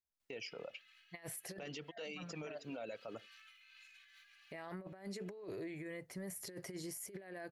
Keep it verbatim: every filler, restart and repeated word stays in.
yaşıyorlar. Yani bence bu da eğitim öğretimle alakalı. Ya ama bence bu yönetimin stratejisiyle alakalı